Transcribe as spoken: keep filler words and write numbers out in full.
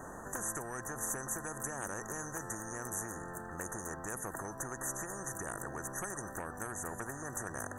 to storage of sensitive data in the D M Z, making it difficult to exchange data with trading partners over the internet.